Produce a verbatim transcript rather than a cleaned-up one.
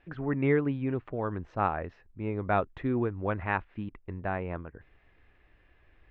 Eggs were nearly uniform in size, being about two and one-half feet in diameter.